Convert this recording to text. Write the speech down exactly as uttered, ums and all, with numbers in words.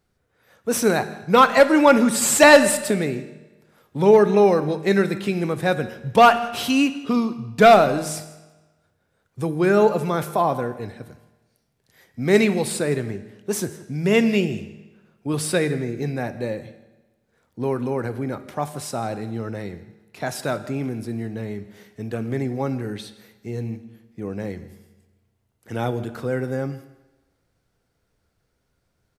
Listen to that. Not everyone who says to me, Lord, Lord, will enter the kingdom of heaven, but he who does the will of my Father in heaven. Many will say to me, listen, many will say to me in that day, Lord, Lord, have we not prophesied in your name, cast out demons in your name, and done many wonders in your name? And I will declare to them,